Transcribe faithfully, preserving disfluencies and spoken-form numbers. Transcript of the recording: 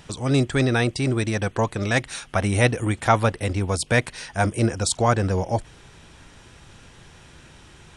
It was only in twenty nineteen where he had a broken leg, but he had recovered and he was back um, in the squad, and they were off.